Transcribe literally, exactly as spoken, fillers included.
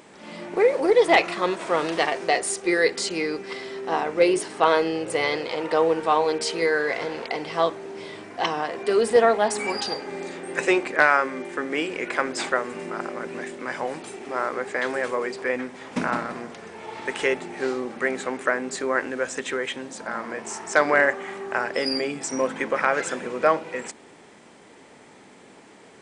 Where, where does that come from, that, that spirit to uh, raise funds and, and go and volunteer and, and help uh, those that are less fortunate? I think um, for me it comes from uh, my, my home, uh, my family. I've always been um, the kid who brings home friends who aren't in the best situations. Um, it's somewhere uh, in me. So most people have it, some people don't. It's